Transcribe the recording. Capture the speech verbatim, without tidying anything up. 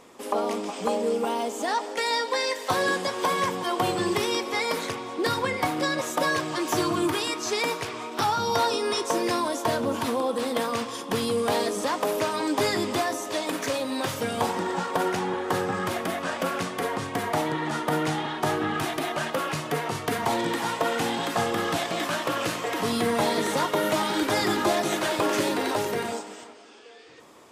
We will rise up and we follow the path that we believe in. No, we're not gonna stop until we reach it. Oh, all you need to know is that we're holding on. We rise up from the dust and claim our throne. We rise up from the dust and claim our throne.